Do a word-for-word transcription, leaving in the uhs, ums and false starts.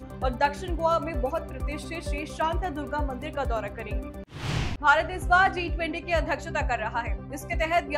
और दक्षिण गोवा में बहुत प्रतिष्ठित श्री शांता दुर्गा मंदिर का दौरा करेंगे। भारत इस बार जी ट्वेंटी की अध्यक्षता कर रहा है। इसके तहत